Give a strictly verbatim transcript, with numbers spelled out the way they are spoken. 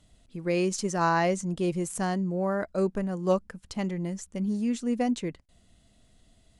He raised his eyes and gave his son more open a look of tenderness than he usually ventured.